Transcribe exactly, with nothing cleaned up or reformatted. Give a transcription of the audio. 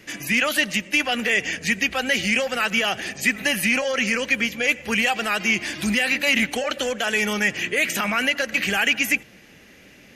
Zero से जिद्दी बन गए, जिद्दीपन ने हीरो बना दिया, जिद ने जीरो और हीरो के बीच में एक पुलिया बना दी। दुनिया के कई रिकॉर्ड तोड़ डाले इन्होंने। एक सामान्य कद के खिलाड़ी किसी